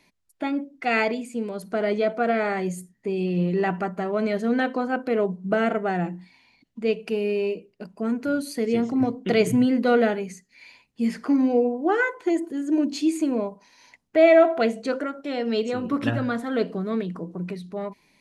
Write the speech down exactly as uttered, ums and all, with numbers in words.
Están carísimos para allá, para este, la Patagonia, o sea, una cosa pero bárbara, de que, ¿cuántos Sí, serían? sí. Como tres mil dólares. Y es como, ¿what? Es, es muchísimo. Pero pues yo creo que me iría un Sí, poquito la, más a lo económico, porque supongo.